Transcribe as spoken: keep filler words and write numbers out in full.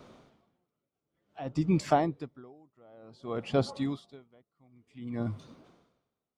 I didn't find the blow dryer, so I just used a vacuum cleaner.